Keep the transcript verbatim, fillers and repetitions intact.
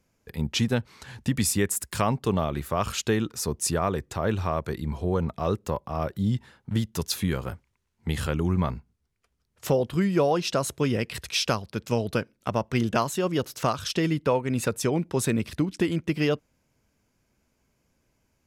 entschieden, die bis jetzt kantonale Fachstelle Soziale Teilhabe im hohen Alter A I weiterzuführen. Michael Ullmann. Vor drei Jahren ist das Projekt gestartet worden. Ab April dieses Jahr wird die Fachstelle in die Organisation Pro Senectute integriert.